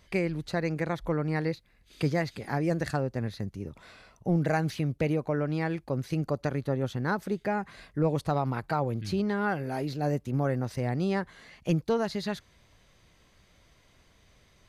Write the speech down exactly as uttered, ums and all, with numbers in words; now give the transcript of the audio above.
que luchar en guerras coloniales que ya es que habían dejado de tener sentido. Un rancio imperio colonial con cinco territorios en África, luego estaba Macao en China, la isla de Timor en Oceanía. En todas esas